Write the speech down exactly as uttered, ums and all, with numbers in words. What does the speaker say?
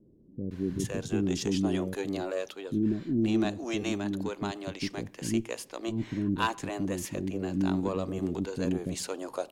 szerződés, és nagyon könnyen lehet, hogy a német, új német kormánnyal is megteszik ezt, ami átrendezheti netán valami mód az erőviszonyokat.